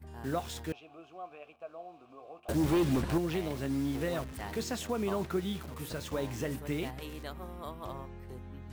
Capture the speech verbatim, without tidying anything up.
Lorsque j'ai besoin véritablement de me retrouver, de me plonger dans un univers, que ça soit mélancolique ou que ça soit exalté,